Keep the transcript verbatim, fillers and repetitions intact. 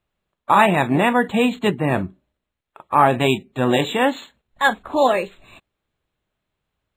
I have never tasted them. Are they delicious? Of course.